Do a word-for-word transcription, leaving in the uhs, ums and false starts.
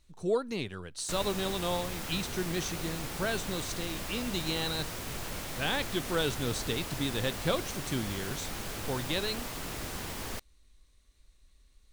coordinator at Southern Illinois, Eastern Michigan, Fresno State, Indiana, back to Fresno State to be the head coach for two years before getting